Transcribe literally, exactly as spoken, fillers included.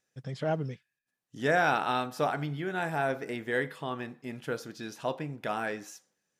Thanks for having me. Yeah. Um, so, I mean, you and I have a very common interest, which is helping guys